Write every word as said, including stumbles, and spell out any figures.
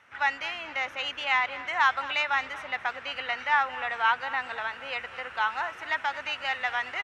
வந்து இந்த செய்தியை அறிந்து அவங்களே வந்து சில பகுதிகளிலேருந்து அவங்களோட வாகனங்களை வந்து எடுத்திருக்காங்க. சில பகுதிகளில் வந்து